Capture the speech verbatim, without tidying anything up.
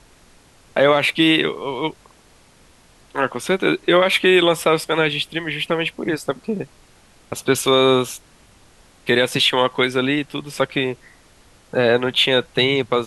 Aí eu acho que. Eu, eu- ah, com certeza. Eu acho que lançaram os canais de streaming justamente por isso, tá? Porque as pessoas queriam assistir uma coisa ali e tudo, só que é, não tinha tempo,